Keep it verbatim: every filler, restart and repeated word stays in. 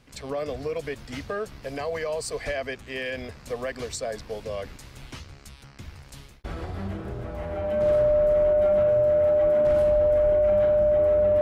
to run a little bit deeper, and now we also have it in the regular size Bulldog.